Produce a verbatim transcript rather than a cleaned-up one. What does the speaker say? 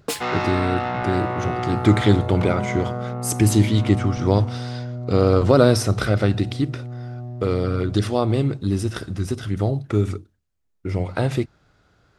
des, des, genre des degrés de température spécifiques et tout, tu vois. Euh, voilà, c'est un travail d'équipe. Euh, des fois même, les êtres, des êtres vivants peuvent genre infecter